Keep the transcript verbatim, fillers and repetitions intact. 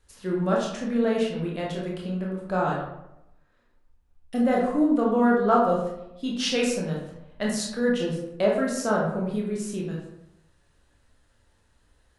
through much tribulation we enter the kingdom of God. And that whom the Lord loveth, he chasteneth, and scourgeth every son whom he receiveth.